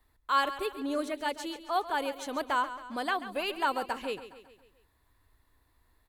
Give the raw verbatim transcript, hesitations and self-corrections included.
आर्थिक नियोजकाची अकार्यक्षमता मला वेड लावत आहे.